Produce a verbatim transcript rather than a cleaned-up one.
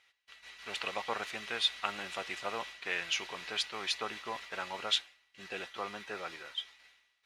Los trabajos recientes han enfatizado que en su contexto histórico eran obras intelectualmente válidas.